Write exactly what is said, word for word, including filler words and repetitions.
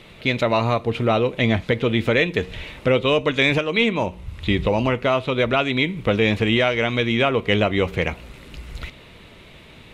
quien trabaja por su lado en aspectos diferentes, pero todo pertenece a lo mismo. Si tomamos el caso de Vladimir, pertenecería a gran medida a lo que es la biosfera.